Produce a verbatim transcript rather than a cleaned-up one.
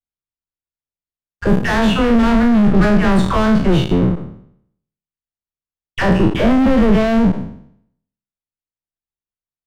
Compassionate modeling can break down scar tissue. At the end of the day,